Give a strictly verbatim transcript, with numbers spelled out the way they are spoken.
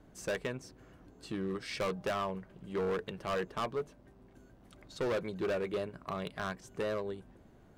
seconds to shut down your entire tablet. So let me do that again. I accidentally